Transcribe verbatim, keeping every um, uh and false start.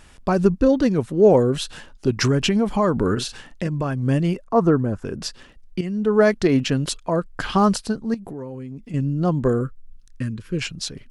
by the building of wharves, the dredging of harbors, and by many other methods. Indirect agents are constantly growing in number and efficiency.